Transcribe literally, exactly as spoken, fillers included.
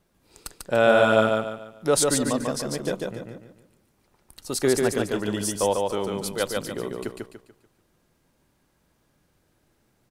vi har streamat ganska mycket. Mm. Så ska vi snacka lite release-datum, spel som ligger upp.